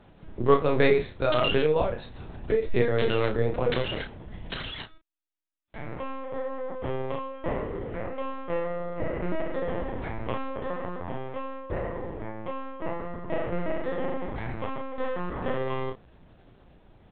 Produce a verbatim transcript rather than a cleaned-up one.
Brooklyn-based uh, visual artist, based here in uh, Greenpoint, Brooklyn.